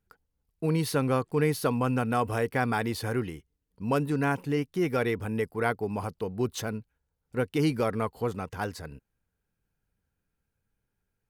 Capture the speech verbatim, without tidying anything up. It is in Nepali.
उनीसँग कुनै सम्बन्ध नभएका मानिसहरूले मञ्जुनाथले के गरे भन्ने कुराको महत्त्व बुझ्छन् र केही गर्न खोज्न थाल्छन्।